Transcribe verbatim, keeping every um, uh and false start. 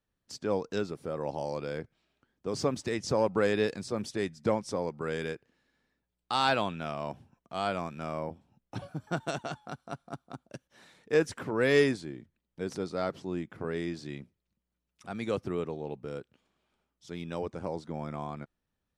still is a federal holiday, though some states celebrate it and some states don't celebrate it. I don't know. I don't know. It's crazy. It's just absolutely crazy. Let me go through it a little bit so you know what the hell's going on.